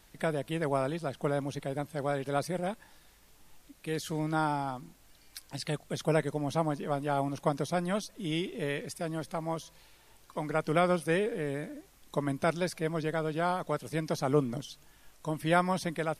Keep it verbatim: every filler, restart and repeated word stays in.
de aquí, de Guadalix, la Escuela de Música y Danza de Guadalix de la Sierra, que es una escuela que, como sabemos, llevan ya unos cuantos años y eh, este año estamos congratulados de eh, comentarles que hemos llegado ya a cuatrocientos alumnos. Confiamos en que la